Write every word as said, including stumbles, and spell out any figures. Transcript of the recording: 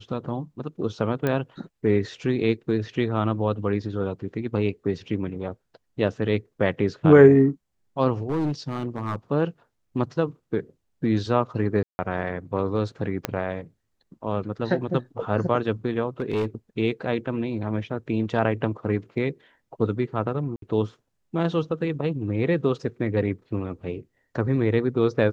सोचता हूँ, मतलब उस समय तो यार पेस्ट्री, एक पेस्ट्री खाना बहुत बड़ी चीज़ हो जाती थी कि भाई एक पेस्ट्री मिल गया या फिर एक पैटीज खा लिया। वही। और वो इंसान वहां पर मतलब पिज्ज़ा खरीदे जा रहा है, बर्गर्स खरीद रहा है। और मतलब वो मतलब हर बार जब भी जाओ तो एक एक आइटम नहीं, हमेशा तीन चार आइटम खरीद के खुद भी खाता था। दोस्त, मैं सोचता था कि भाई मेरे दोस्त इतने गरीब क्यों हैं भाई, कभी मेरे भी दोस्त ऐसे